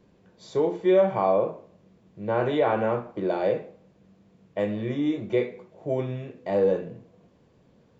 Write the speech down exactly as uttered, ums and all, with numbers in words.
Sophia Hull Naraina Pillai and Lee Geck Hoon Ellen